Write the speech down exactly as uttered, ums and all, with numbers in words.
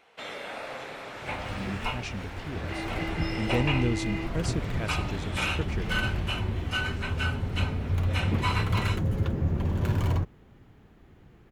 and impassioned appeals, and then in those impressive passages of Scripture that